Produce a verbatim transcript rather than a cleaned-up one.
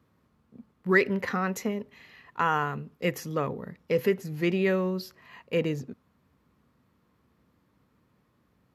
written content, um, it's lower. If it's videos, it is